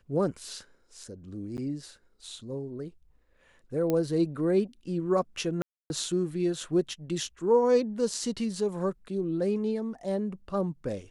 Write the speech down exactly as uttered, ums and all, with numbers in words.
"Once," said Louise, slowly, "there was a great eruption of Vesuvius which destroyed the cities of Herculaneum and Pompeii.